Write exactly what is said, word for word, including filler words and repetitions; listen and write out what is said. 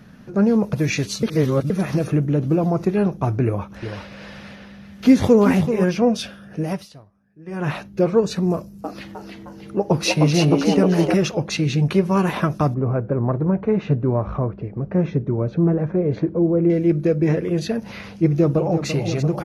البريطانية ما قدروش يتصدقوا كيف احنا في البلاد بلا ماتيريال نقابلوها. كي يدخل واحد ايرجونس العفسه اللي راح تضرو تما الاكسجين، دوك اذا ما كاينش اكسجين كيف راح نقابلوا هذا المرض؟ ما كاينش الدواء خوتي، ما كاينش الدواء. تما العفايس الاوليه اللي يبدا بها الانسان يبدا بالاكسجين.